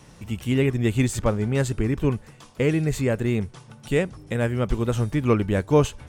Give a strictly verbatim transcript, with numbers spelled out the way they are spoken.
Η κικίλια για την διαχείριση της πανδημίας υπερίπτουν Έλληνες ιατροί. Και ένα βήμα πιο κοντά στον τίτλο, Ολυμπιακός